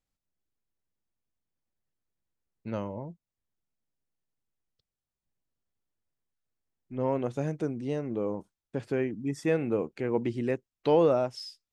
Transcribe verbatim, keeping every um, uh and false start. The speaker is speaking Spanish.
No, no, no estás entendiendo. Te estoy diciendo que vigilé todas